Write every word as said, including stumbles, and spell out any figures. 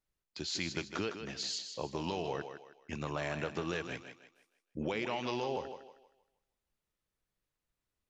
to see the goodness of the Lord in the land of the living. Wait on the Lord.